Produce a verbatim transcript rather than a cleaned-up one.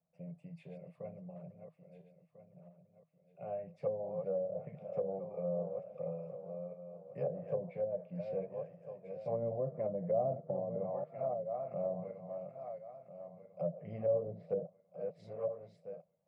teacher, a friend of mine, a friend, a friend of mine. I told, uh, I think I told, uh, uh, yeah, he told Jack, he said, when we were working on the God poem, um, uh, he noticed that, he noticed that